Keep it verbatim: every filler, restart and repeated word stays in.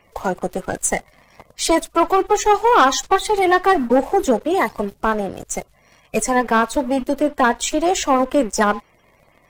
ক্ষয়ক্ষতি হয়েছে। সেচ প্রকল্প সহ আশপাশের এলাকার বহু জমি এখন পানির নিচে। এছাড়া গাছ ও বিদ্যুতের তার ছিঁড়ে সড়কে জাম